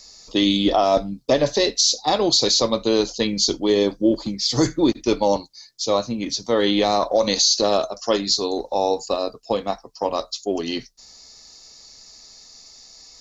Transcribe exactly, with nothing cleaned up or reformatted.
the um, benefits and also some of the things that we're walking through with them on. So I think it's a very uh, honest uh, appraisal of uh, the PointMapper product for you.